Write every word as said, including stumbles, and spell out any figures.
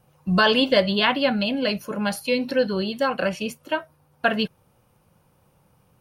Valida diàriament la informació introduïda al registre per diferents mitjans.